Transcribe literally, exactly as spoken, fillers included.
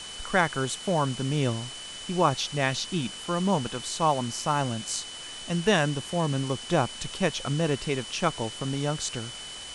Crackers formed the meal. He watched Nash eat for a moment of solemn silence, and then the foreman looked up to catch a meditative chuckle from the youngster.